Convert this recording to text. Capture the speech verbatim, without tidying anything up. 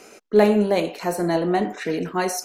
Blaine Lake has an elementary and high school.